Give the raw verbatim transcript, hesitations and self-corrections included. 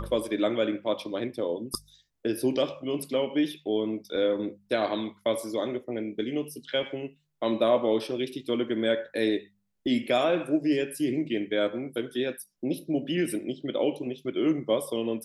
quasi den langweiligen Part schon mal hinter uns. Äh, so dachten wir uns, glaube ich. Und ähm, ja, haben quasi so angefangen, in Berlin uns zu treffen, haben da aber auch schon richtig dolle gemerkt, ey, egal wo wir jetzt hier hingehen werden, wenn wir jetzt nicht mobil sind, nicht mit Auto, nicht mit irgendwas, sondern uns